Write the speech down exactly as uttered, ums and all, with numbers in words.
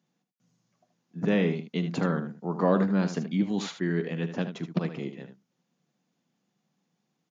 They, in turn, regard him as an evil spirit and attempt to placate him.